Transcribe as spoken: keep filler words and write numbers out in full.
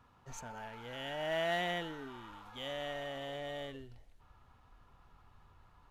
sana gel. Gel.